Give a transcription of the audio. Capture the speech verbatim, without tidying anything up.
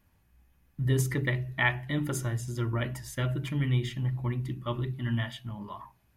This Quebec Act emphasizes the right to self-determination according to public international law.